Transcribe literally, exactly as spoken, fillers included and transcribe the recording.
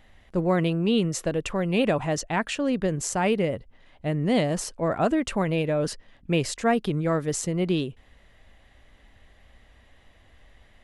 The warning means that a tornado has actually been sighted, and this or other tornadoes may strike in your vicinity.